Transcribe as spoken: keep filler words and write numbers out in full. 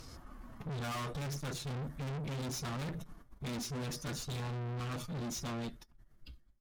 La otra estación en Elizabeth es la estación North Elizabeth.